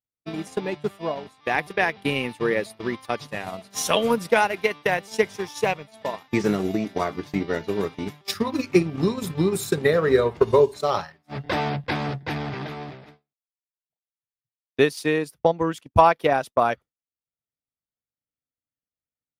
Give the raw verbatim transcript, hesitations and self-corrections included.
He needs to make the throws. Back-to-back games where he has three touchdowns. Someone's got to get that six or seven spot. He's an elite wide receiver as a rookie. Truly a lose-lose scenario for both sides. This is the Bumble Brewski podcast by